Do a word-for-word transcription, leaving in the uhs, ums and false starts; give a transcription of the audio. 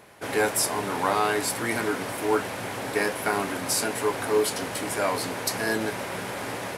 Deaths on the rise, three hundred four dead found in Central Coast in two thousand ten.